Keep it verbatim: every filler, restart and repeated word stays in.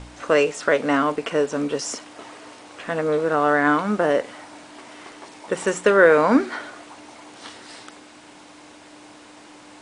place right now because I'm just trying to move it all around, but this is the room.